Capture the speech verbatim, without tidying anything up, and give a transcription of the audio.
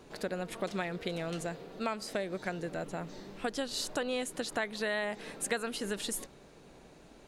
które na przykład mają pieniądze. Mam swojego kandydata. Chociaż to nie jest też tak, że zgadzam się ze wszystkim.